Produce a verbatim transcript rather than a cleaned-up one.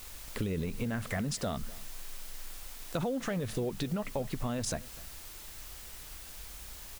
clearly in Afghanistan. The whole train of thought did not occupy a second.